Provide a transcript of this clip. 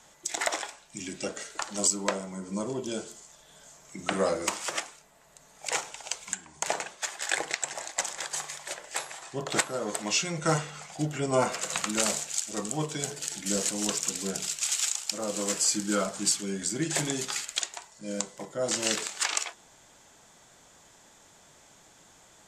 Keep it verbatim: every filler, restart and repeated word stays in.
или так называемый в народе гравер. Вот такая вот машинка куплена для работы, для того, чтобы радовать себя и своих зрителей, показывать